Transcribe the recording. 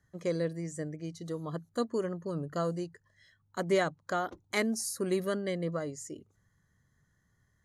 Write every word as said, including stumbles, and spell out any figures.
Keller की जिंदगी च जो महत्वपूर्ण भूमिका उसकी अध्यापका एन सुलीवन ने निभाई सी।